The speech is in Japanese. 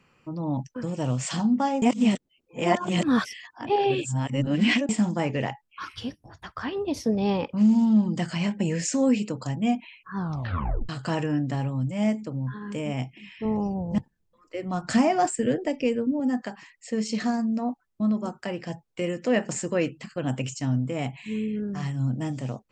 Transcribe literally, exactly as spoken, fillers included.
この、どうだろう、さんばいいやいや、いやいや、ああるー、な、で、乗り歩きさんばいぐらい。あ、結構高いんですね。うーん、だからやっぱ輸送費とかね、かかるんだろうね、と思っなるて。ほど。で、まあ、買えはするんだけれども、なんか、そういう市販のものばっかり買ってると、やっぱすごい高くなってきちゃうんで、うん。あの、なんだろう。